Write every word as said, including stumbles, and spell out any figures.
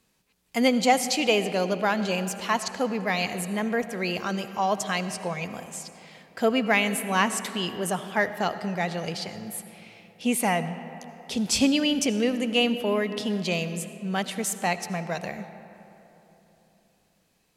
And then just two days ago, LeBron James passed Kobe Bryant as number three on the all-time scoring list. Kobe Bryant's last tweet was a heartfelt congratulations. He said, "Continuing to move the game forward, King James. Much respect, my brother."